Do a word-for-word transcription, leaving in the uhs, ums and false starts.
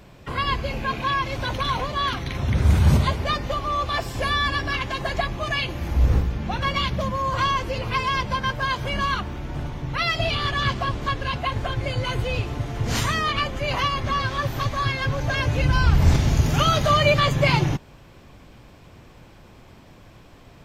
فقار تظاهرات أسدتم الشعر بعد تجبر وملأتم هذه الحياة مفاخرا. ما لي أراكم قد ركبتم للذي باع الجهاد والقضايا متاجرا. عودوا لمجد